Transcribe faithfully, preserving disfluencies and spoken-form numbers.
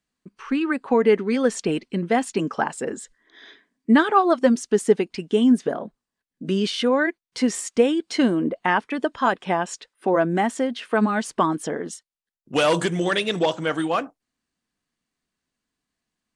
pre-recorded real estate investing classes, not all of them specific to Gainesville. Be sure to stay tuned after the podcast for a message from our sponsors. Well, good morning and welcome, everyone.